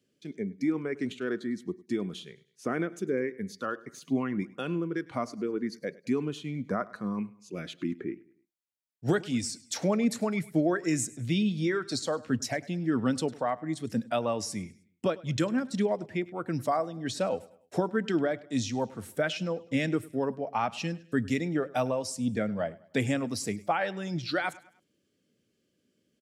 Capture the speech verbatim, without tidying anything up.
and deal-making strategies with Deal Machine. Sign up today and start exploring the unlimited possibilities at DealMachine.com slash BP. Rookies, twenty twenty-four is the year to start protecting your rental properties with an L L C. But you don't have to do all the paperwork and filing yourself. Corporate Direct is your professional and affordable option for getting your L L C done right. They handle the state filings, draft